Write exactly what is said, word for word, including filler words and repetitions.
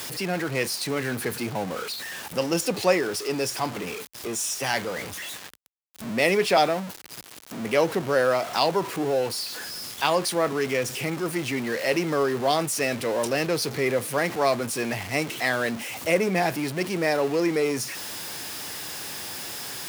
fifteen hundred hits, two hundred fifty homers. The list of players in this company is staggering. Manny Machado, Miguel Cabrera, Albert Pujols, Alex Rodriguez, Ken Griffey Junior, Eddie Murray, Ron Santo, Orlando Cepeda, Frank Robinson, Hank Aaron, Eddie Matthews, Mickey Mantle, Willie Mays,